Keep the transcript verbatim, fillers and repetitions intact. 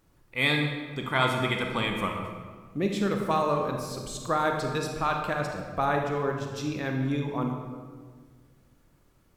And the crowds that they get to play in front of. Make sure to follow and subscribe to this podcast at By George G M U on